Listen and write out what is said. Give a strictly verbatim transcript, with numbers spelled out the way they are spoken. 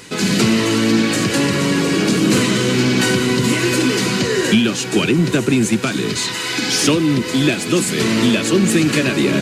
Los cuarenta principales. Son las doce, las once en Canarias.